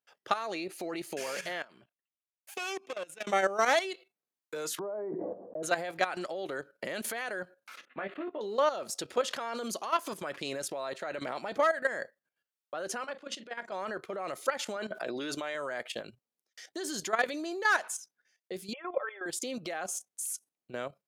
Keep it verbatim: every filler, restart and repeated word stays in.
Poly forty-four M. Fupas, am I right? That's right. As I have gotten older and fatter, my fupa loves to push condoms off of my penis while I try to mount my partner. By the time I push it back on or put on a fresh one, I lose my erection. This is driving me nuts. If you or your esteemed guests, no,